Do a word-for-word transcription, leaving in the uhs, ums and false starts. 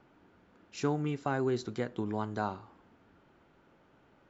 Show Me five ways to get to Luanda